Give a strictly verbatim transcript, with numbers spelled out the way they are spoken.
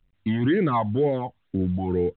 iri na abụọ ugboro